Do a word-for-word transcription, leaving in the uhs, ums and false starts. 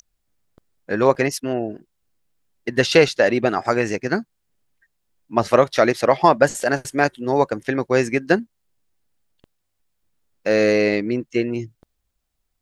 اللي هو كان اسمه الدشاش تقريبا او حاجه زي كده. ما اتفرجتش عليه بصراحه، بس انا سمعت ان هو كان فيلم كويس جدا. آه مين تاني؟